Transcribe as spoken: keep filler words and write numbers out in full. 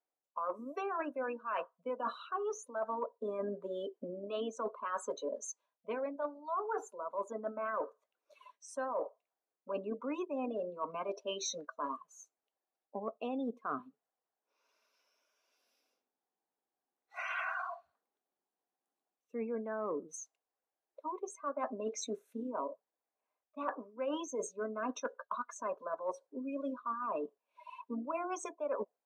are very, very high. They're the highest level in the nasal passages. They're in the lowest levels in the mouth. So when you breathe in in your meditation class or any time, through your nose, notice how that makes you feel. That raises your nitric oxide levels really high. And where is it that it